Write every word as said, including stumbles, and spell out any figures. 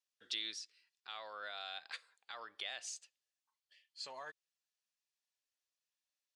introduce our uh, our guest. So our